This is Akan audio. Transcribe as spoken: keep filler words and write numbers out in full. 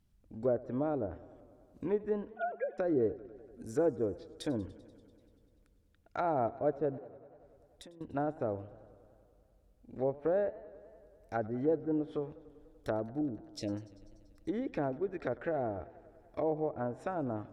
Guatemala. Ne din taye Sergio Tun. A oche Tun nasaw. Wofre adeyedin so tabu chen. Iyi kan gudi kakra oho ansana